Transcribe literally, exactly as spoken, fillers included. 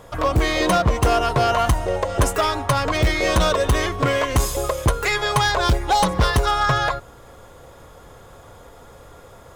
For me, no be gara gara. You stand by me, you know they leave me. Even when I close my eyes.